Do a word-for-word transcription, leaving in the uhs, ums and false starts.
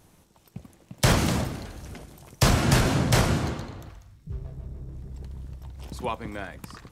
Swapping mags.